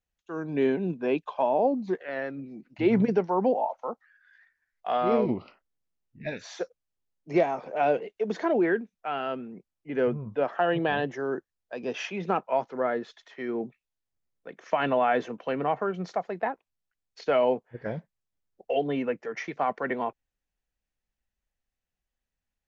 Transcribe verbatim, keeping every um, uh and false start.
afternoon, they called and gave mm. me the verbal offer. Um, yes. So, yeah, uh, it was kind of weird. Um, you know, mm. the hiring manager, I guess she's not authorized to like finalize employment offers and stuff like that. So okay. only like their chief operating officer